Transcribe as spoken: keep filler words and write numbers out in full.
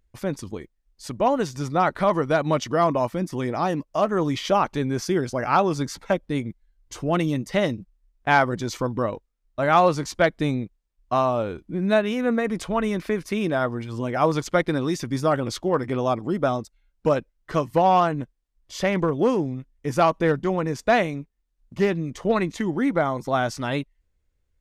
offensively. Sabonis does not cover that much ground offensively, and I am utterly shocked in this series. Like, I was expecting twenty and ten averages from bro. Like, I was expecting uh, not even maybe twenty and fifteen averages. Like, I was expecting at least if he's not going to score to get a lot of rebounds. But Kevon Chamberlain is out there doing his thing, getting twenty-two rebounds last night.